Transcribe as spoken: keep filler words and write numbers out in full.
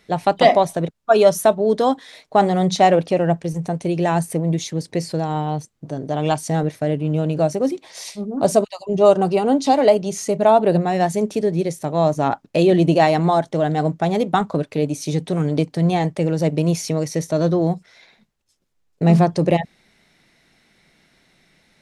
L'ha fatto Cioè, apposta perché poi io ho saputo quando non c'ero perché ero rappresentante di classe, quindi uscivo spesso da- da- dalla classe no, per fare riunioni, cose così. Ho mhm. saputo che un giorno che io non c'ero, lei disse proprio che mi aveva sentito dire sta cosa e io litigai a morte con la mia compagna di banco perché le dissi, cioè tu non hai detto niente, che lo sai benissimo che sei stata tu, mi hai fatto prendere.